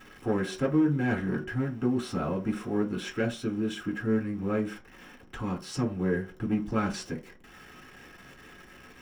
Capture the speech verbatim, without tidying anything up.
For stubborn matter turned docile before the stress of this returning life, taught somewhere to be plastic.